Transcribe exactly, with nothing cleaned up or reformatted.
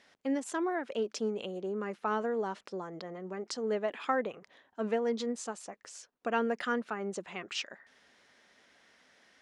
In the summer of eighteen eighty, my father left London and went to live at Harding, a village in Sussex, but on the confines of Hampshire.